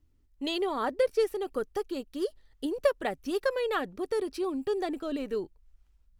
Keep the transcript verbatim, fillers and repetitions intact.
నేను ఆర్డర్ చేసిన కొత్త కేక్కి ఇంత ప్రత్యేకమైన అద్భుత రుచి ఉంటుందనుకోలేదు!